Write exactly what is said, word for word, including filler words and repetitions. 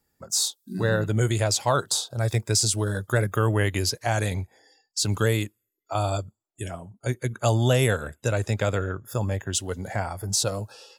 mm. where the movie has heart. And I think this is where Greta Gerwig is adding some great, uh, you know, a, a layer that I think other filmmakers wouldn't have. And so